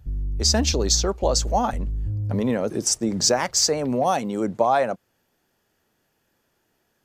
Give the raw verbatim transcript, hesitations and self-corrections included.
Essentially, surplus wine, I mean, you know, it's the exact same wine you would buy in a